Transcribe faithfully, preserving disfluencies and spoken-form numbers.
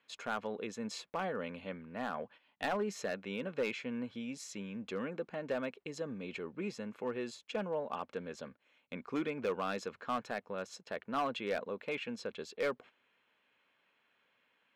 travel is inspiring him now. Ali said the innovation he's seen during the pandemic is a major reason for his general optimism, including the rise of contactless technology at locations such as airports.